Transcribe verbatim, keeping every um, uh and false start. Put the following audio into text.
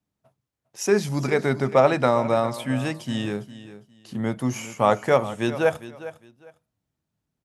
Tu sais, je voudrais te, te parler d'un d'un sujet qui, euh, qui me touche enfin, à cœur, je vais dire.